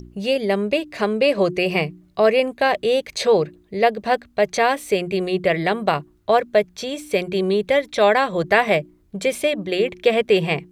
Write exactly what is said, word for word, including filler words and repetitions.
ये लंबे खंभे होते हैं और इनका एक छोर लगभग पचास सेंटीमीटर लंबा और पच्चीस सेंटीमीटर चौड़ा होता है, जिसे ब्लेड कहते हैं।